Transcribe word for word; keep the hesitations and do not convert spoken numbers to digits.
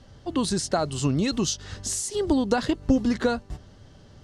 dos Estados Unidos, símbolo da República,